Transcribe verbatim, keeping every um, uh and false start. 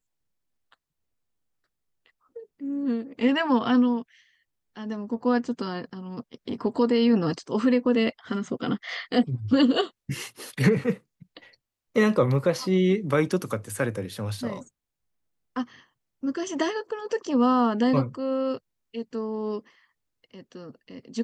うん。え、でも、あの、あ、でもここはちょっとあ、あの、いここで言うのはちょっとオフレコで話そうかな。うん。え、なんか昔、バイトとかってされたりしてました？はい。あ、昔大学の時は、大はい。学、えっと、えっと、え、塾